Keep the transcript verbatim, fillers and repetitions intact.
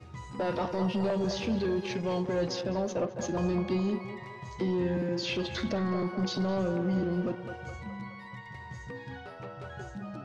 Bah, partant du nord au sud, tu vois un peu la différence alors que c'est dans le même pays. Et euh, sur tout un continent, euh, oui, on voit